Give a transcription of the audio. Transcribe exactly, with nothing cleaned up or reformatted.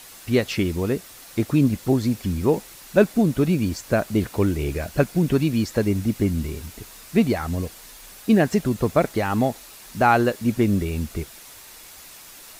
piacevole e quindi positivo dal punto di vista del collega, dal punto di vista del dipendente. Vediamolo. Innanzitutto partiamo dal dipendente.